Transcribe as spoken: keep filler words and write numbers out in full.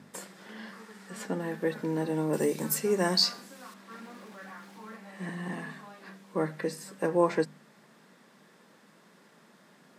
This one I've written, I don't know whether you can see that. Uh, work is uh, water.